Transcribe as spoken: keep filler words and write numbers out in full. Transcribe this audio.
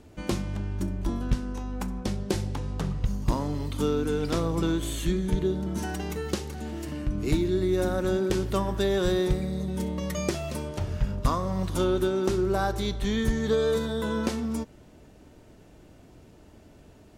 Entre le nord et le sud, il y a le tempéré. Entre deux latitudes,